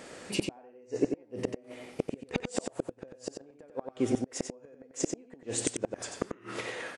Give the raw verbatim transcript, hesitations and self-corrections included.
The beauty about it is, at the end of the day, if you're pissed off with the person and you don't like his mixing or her mixing, you can just do that.